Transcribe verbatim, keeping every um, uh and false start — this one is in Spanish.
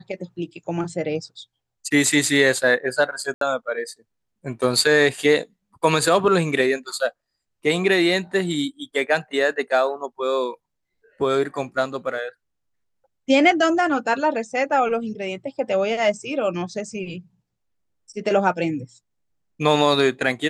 que te explique cómo hacer esos. Sí, sí, sí, esa, esa receta me parece. Entonces, ¿qué? Comencemos por los ingredientes, o sea, ¿qué ingredientes y, y qué cantidades de cada uno puedo, puedo ir comprando para eso? ¿Tienes dónde anotar la receta o los ingredientes que te voy a decir o no sé si, si te los aprendes? No, no, de- tranquilo.